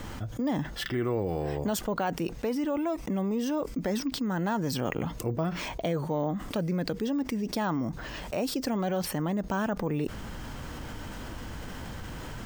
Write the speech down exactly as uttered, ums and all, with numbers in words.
Ναι. Σκληρό. Να σου πω κάτι. Παίζει ρόλο, νομίζω, παίζουν και οι μανάδες ρόλο. Οπα. Εγώ το αντιμετωπίζω με τη δικιά μου. Έχει τρομερό θέμα, είναι πάρα πολύ.